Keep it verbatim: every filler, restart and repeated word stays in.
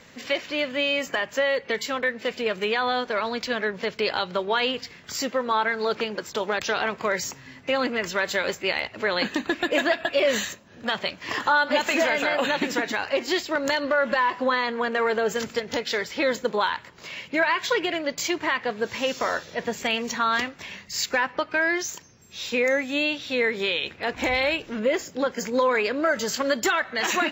fifty of these, that's it. They're two hundred fifty of the yellow. They're only two hundred fifty of the white. Super modern looking, but still retro. And of course, the only thing that's retro is the, really, is, is nothing. Um, nothing's retro. Nothing's retro. It's just remember back when, when there were those instant pictures. Here's the black. You're actually getting the two-pack of the paper at the same time. Scrapbookers, hear ye, hear ye. Okay? This, look, as Lori emerges from the darkness right